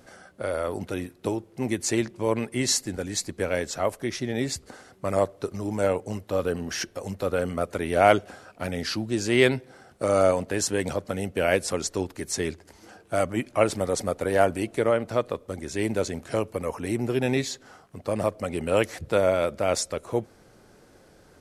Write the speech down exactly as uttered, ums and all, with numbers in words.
äh, unter die Toten gezählt worden ist, in der Liste bereits aufgeschieden ist. Man hat nunmehr unter dem, unter dem Material einen Schuh gesehen äh, und deswegen hat man ihn bereits als tot gezählt. Äh, als man das Material weggeräumt hat, hat man gesehen, dass im Körper noch Leben drinnen ist und dann hat man gemerkt, äh, dass der Kopf